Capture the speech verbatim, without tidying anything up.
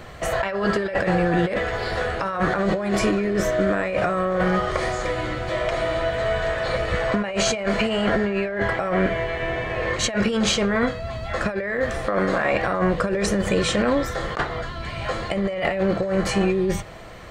I will do like a nude lip. Um, I'm going to use my um, my Champagne New York um, Champagne Shimmer color from my um, Color Sensationals, and then I'm going to use